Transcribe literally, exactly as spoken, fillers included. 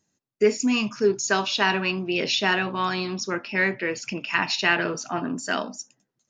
This may include self-shadowing via shadow volumes where characters can cast shadows on themselves.